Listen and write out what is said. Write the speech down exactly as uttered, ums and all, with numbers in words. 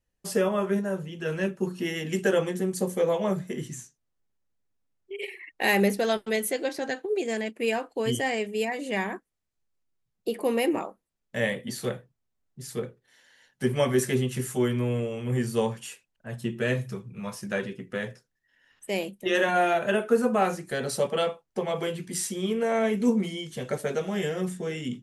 Isso é uma vez na vida, né? Porque literalmente a gente só foi lá uma vez. É, mas pelo menos você gostou da comida, né? Pior coisa E- é viajar e comer mal. É, isso é. Isso é. Teve uma vez que a gente foi num, num resort aqui perto, numa cidade aqui perto. E Certo. era, era coisa básica, era só pra tomar banho de piscina e dormir. Tinha café da manhã, foi.